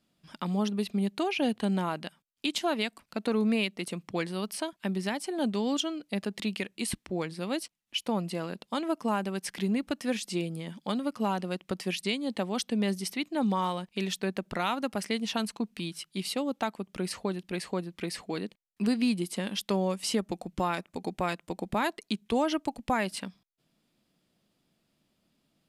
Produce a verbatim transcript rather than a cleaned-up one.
а может быть, мне тоже это надо? И человек, который умеет этим пользоваться, обязательно должен этот триггер использовать. Что он делает? Он выкладывает скрины подтверждения, он выкладывает подтверждение того, что мест действительно мало, или что это правда последний шанс купить. И все вот так вот происходит, происходит, происходит. Вы видите, что все покупают, покупают, покупают, и тоже покупаете.